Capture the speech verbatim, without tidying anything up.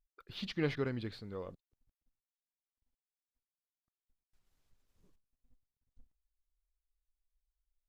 hiç güneş göremeyeceksin diyorlardı.